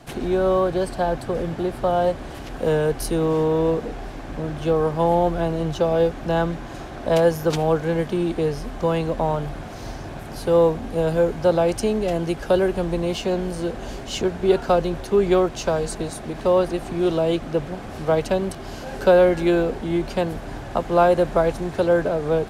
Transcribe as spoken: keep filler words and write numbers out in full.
You just have to amplify uh, to your home and enjoy them as the modernity is going on. So uh, her, the lighting and the color combinations should be according to your choices, because if you like the brightened colored, you you can apply the brightened colored uh,